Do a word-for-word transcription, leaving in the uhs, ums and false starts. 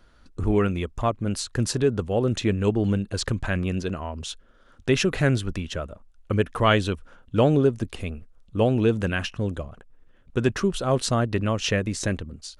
who were in the apartments considered the volunteer noblemen as companions in arms. They shook hands with each other, amid cries of, "Long live the king! Long live the National Guard!" But the troops outside did not share these sentiments.